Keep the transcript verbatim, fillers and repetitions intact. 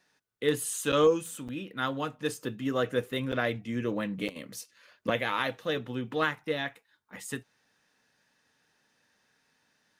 is so sweet, and I want this to be like the thing that I do to win games. Like I play a blue black deck, I sit